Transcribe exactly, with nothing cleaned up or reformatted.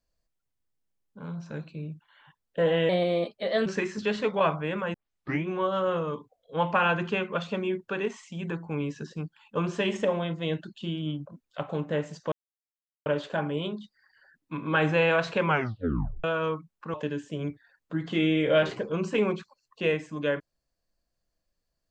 Ah, saquei. É, eu não sei se você já chegou a ver, mas tem uma, uma parada que eu acho que é meio parecida com isso, assim. Eu não sei se é um evento que acontece esporadicamente, mas é, eu acho que é mais próprio, assim, porque eu acho que eu não sei onde que é esse lugar